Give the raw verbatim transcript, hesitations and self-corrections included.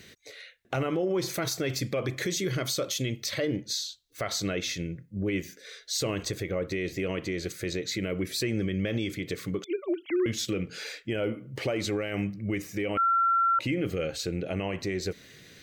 And I'm always fascinated by, because you have such an intense fascination with scientific ideas, the ideas of physics, you know, we've seen them in many of your different books. Jerusalem, you know, plays around with the universe and, and ideas of